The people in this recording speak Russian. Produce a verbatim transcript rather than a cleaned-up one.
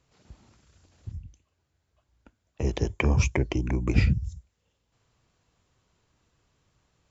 это то что ты любишь